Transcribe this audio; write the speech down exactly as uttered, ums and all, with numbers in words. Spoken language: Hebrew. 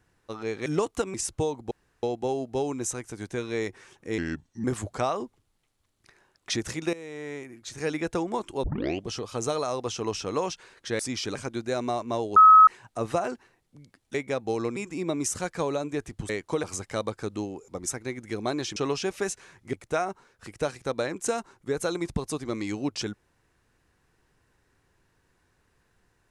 לא תמיד לספוג, בואו בואו בואו נשחק קצת יותר מבוקר. כשהתחיל כשהתחילה ליגת האומות, הוא חזר ל-ארבע שלוש שלוש, כשהשיא של אחד יודע מה הוא רוצה, אבל רגע, בואו לא נגיד עם המשחק ההולנדי הטיפוסי, כל החזקה בכדור, במשחק נגד גרמניה, שלוש אפס, חיכתה, חיכתה, חיכתה באמצע, ויצאה למתפרצות עם המהירות של